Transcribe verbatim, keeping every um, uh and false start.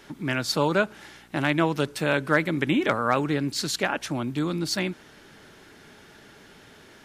Minnesota. And I know that uh, Greg and Benita are out in Saskatchewan doing the same.